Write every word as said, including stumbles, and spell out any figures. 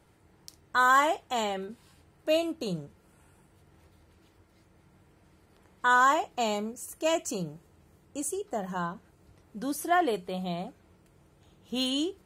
I am painting. I am sketching. इसी तरह दूसरा लेते हैं. He